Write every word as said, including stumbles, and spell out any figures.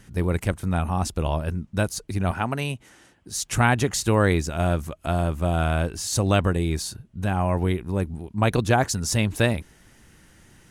they would have kept him in that hospital. And that's, you know, how many tragic stories of of uh, celebrities now are we, like Michael Jackson, the same thing.